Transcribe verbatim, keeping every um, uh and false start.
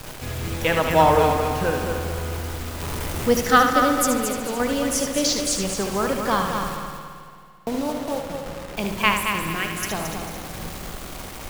in a borrowed tomb. With confidence in the authority and sufficiency of the Word of God, and pass through Mike Stone.